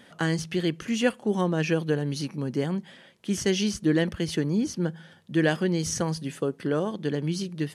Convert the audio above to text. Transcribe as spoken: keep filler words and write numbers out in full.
a inspiré plusieurs courants majeurs de la musique moderne, qu'il s'agisse de l'impressionnisme, de la Renaissance du folklore, de la musique de